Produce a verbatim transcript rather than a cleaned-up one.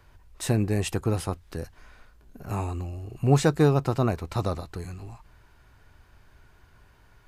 宣伝してくださって、あの申し訳が立たないとただだというのは